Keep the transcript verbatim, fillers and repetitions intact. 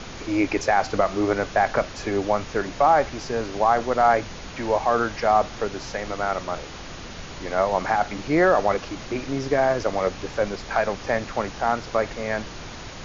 he gets asked about moving it back up to one thirty-five. He says, why would I do a harder job for the same amount of money? You know, I'm happy here. I want to keep beating these guys. I want to defend this title ten, twenty times if I can.